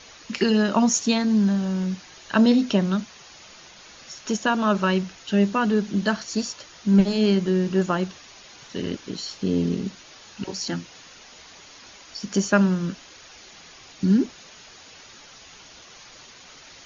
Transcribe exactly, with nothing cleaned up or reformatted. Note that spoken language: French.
euh, ancienne euh, américaine. Hein. C'était ça ma vibe. J'avais pas de d'artiste, mais de, de vibe. C'est c'est l'ancien. C'était ça mon... Hmm